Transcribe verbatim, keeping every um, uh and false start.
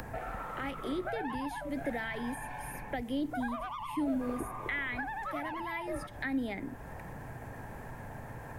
I ate the dish with rice, spaghetti, hummus, and caramelized onion.